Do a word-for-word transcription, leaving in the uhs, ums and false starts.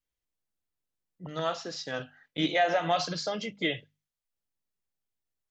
Nossa Senhora. E, e as amostras são de quê?